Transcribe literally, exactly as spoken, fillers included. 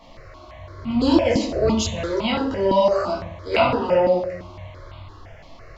Мне скучно, мне плохо, я умру.